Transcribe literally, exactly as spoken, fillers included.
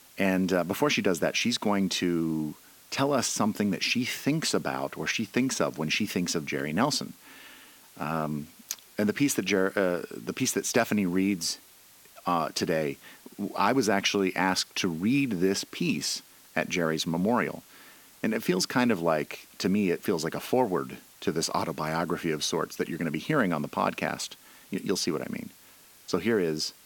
And uh, before she does that, she's going to tell us something that she thinks about or she thinks of when she thinks of Jerry Nelson. Um, and the piece that Jer- uh, the piece that Stephanie reads uh, today, I was actually asked to read this piece at Jerry's memorial. And it feels kind of like, to me, it feels like a foreword to this autobiography of sorts that you're going to be hearing on the podcast. You'll see what I mean. So here is